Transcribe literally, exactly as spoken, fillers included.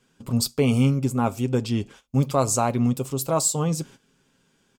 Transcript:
por uns perrengues na vida de muito azar e muitas frustrações.